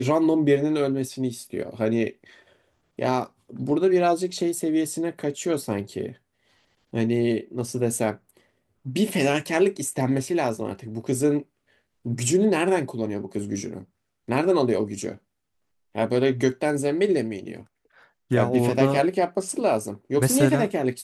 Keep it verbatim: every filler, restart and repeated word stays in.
random birinin ölmesini istiyor. Hani ya burada birazcık şey seviyesine kaçıyor sanki. Hani nasıl desem, bir fedakarlık istenmesi lazım artık. Bu kızın gücünü nereden kullanıyor bu kız gücünü? Nereden alıyor o gücü? Ya böyle gökten zembille mi iniyor? Ya Ya bir orada fedakarlık yapması lazım. Yoksa niye mesela fedakarlık